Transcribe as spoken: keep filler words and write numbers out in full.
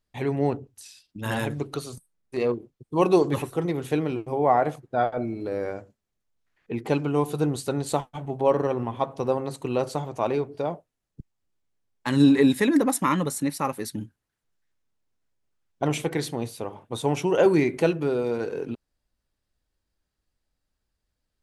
حلو موت. انا لا. بحب القصص دي قوي. برضه تحفة. بيفكرني بالفيلم اللي هو عارف بتاع ال- الكلب اللي هو فضل مستني صاحبه بره المحطة ده، والناس كلها اتصاحبت عليه وبتاع. انا ال- الفيلم ده بسمع عنه بس نفسي اعرف اسمه. انا مش فاكر اسمه ايه الصراحة، بس هو مشهور قوي. كلب